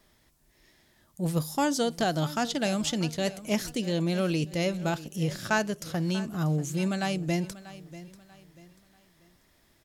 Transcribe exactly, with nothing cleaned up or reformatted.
ובכל זאת, ההדרכה של היום שנקראת איך תגרמי לו להתאהב בך, היא אחד התכנים האהובים עליי בין